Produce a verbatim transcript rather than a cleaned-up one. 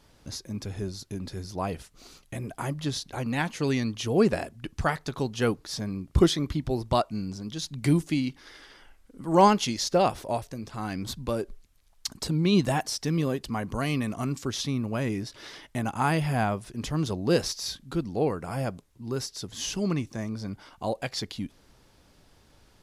into his into his life, and I'm just I naturally enjoy that, practical jokes and pushing people's buttons and just goofy, raunchy stuff oftentimes, but to me that stimulates my brain in unforeseen ways. And I have, in terms of lists, good Lord, I have lists of so many things, and I'll execute